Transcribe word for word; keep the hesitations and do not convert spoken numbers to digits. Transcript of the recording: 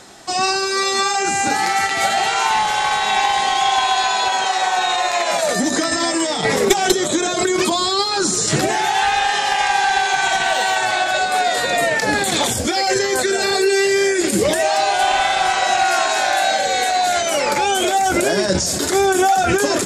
Bu kadar mı? Nerede Kremlin Paz? Nerede Kremlin? Evet.